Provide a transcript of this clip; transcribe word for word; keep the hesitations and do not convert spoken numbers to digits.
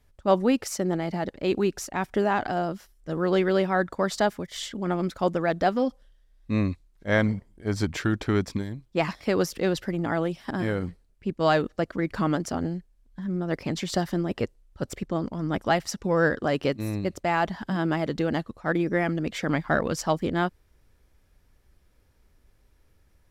twelve weeks, and then I'd had eight weeks after that of the really, really hardcore stuff, which one of them's called the Red Devil. Mm. And is it true to its name? Yeah, it was it was pretty gnarly. Um, yeah. People, I like read comments on um, other cancer stuff, and like it puts people on, on like life support. Like it's mm. it's bad. Um, I had to do an echocardiogram to make sure my heart was healthy enough.